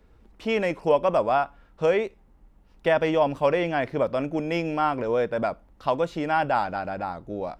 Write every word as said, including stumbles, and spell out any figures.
พี่ในครัวก็แบบว่าเฮ้ยแกไปยอมเขาได้ยังไงคือแบบตอนนั้นกูนิ่งมากเลยเว้ยแต่แบบเขาก็ชี้หน้าด่าด่าด่าด่ากูอะ